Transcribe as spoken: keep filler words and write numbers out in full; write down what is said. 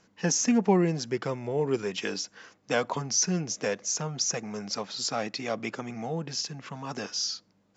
As Singaporeans become more religious, there are concerns that some segments of society are becoming more distant from others.